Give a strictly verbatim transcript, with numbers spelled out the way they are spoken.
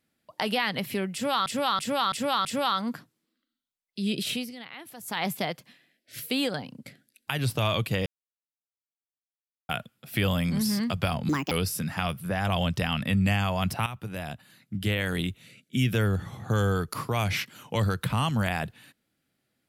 again, if you're drunk, drunk, drunk, drunk, drunk, you, she's going to emphasize that feeling. I just thought, okay, uh, feelings mm-hmm. about Marcos and how that all went down. And now on top of that, Gary, either her crush or her comrade